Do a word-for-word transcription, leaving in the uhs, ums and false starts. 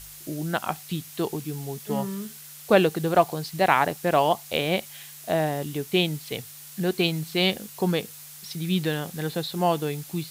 un affitto o di un mutuo. Mm. Quello che dovrò considerare però è eh, le utenze. Le utenze, come si dividono nello stesso modo in cui